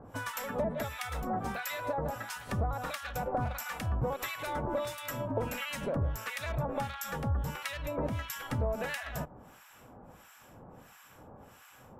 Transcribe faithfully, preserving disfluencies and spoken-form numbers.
उन्नीस